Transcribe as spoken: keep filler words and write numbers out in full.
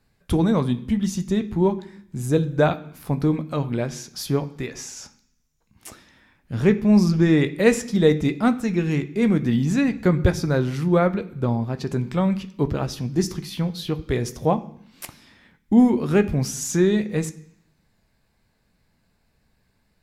tourné dans une publicité pour Zelda Phantom Hourglass sur D S. Réponse B. Est-ce qu'il a été intégré et modélisé comme personnage jouable dans Ratchet and Clank Opération Destruction sur P S trois? Ou réponse C. Est-ce